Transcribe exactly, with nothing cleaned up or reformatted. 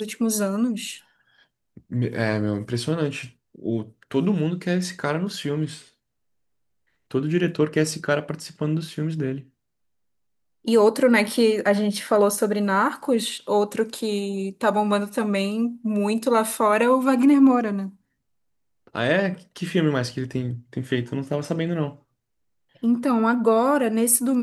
últimos anos. É, meu, impressionante. O, todo mundo quer esse cara nos filmes. Todo diretor quer esse cara participando dos filmes dele. E outro, né, que a gente falou sobre Narcos, outro que tá bombando também muito lá fora é o Wagner Moura, né? Ah, é? Que filme mais que ele tem, tem feito? Eu não tava sabendo, não. Então, agora, nesse